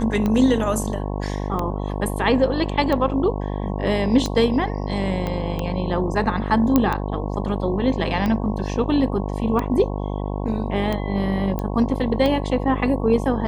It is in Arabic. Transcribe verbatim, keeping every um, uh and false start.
بنميل للعزلة. اه بس عايزه اقول لك حاجه برضو، آه مش دايما، آه يعني لو زاد عن حده لا، لو فتره طولت لا. يعني انا كنت في شغل كنت فيه لوحدي، مم. آه فكنت في البدايه شايفاها حاجه كويسه